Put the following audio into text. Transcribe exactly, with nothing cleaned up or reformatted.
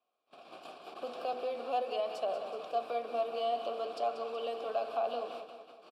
खुद का पेट भर गया। अच्छा, खुद का पेट भर गया है तो बच्चा को बोले थोड़ा खा लो।